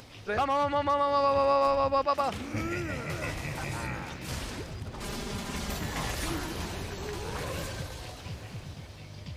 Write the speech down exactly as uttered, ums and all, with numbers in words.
Vamos, vamos, vamos, vamos, vamos, vamos, vamos, vamos.